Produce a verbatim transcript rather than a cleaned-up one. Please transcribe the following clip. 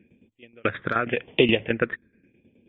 compiendo la strage, egli ha tentato